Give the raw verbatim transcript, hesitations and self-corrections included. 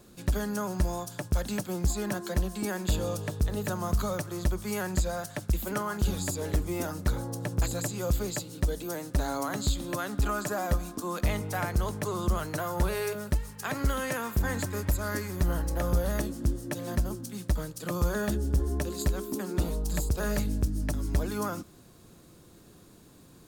Pen no more, party pensing a Canadian show. Anytime I call, please baby answer. If no one hears, I'll be anchor. As I see your face, you body enter. One shoe, one trouser, we go enter. No go run away. I know your friends, they tell you run away. Till I know people and throw it. They just left me to stay. I'm only one.